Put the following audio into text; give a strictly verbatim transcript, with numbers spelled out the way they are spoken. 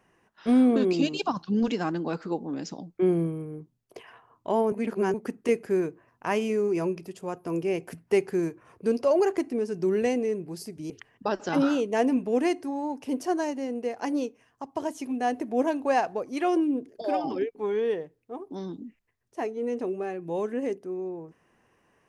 그 괜히 음. 막 눈물이 나는 거야 그거 보면서. 음. 어 그때 그 아이유 연기도 좋았던 게 그때 그 눈 동그랗게 뜨면서 놀라는 모습이 맞아. 아니 나는 뭘 해도 괜찮아야 되는데 아니 아빠가 지금 나한테 뭘 한 거야 뭐 이런 그런 어. 얼굴 어? 음. 자기는 정말 뭐를 해도